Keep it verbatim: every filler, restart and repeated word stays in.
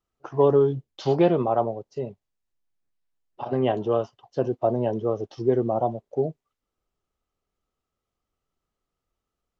그거를 두 개를 말아먹었지. 반응이 안 좋아서, 독자들 반응이 안 좋아서 두 개를 말아먹고,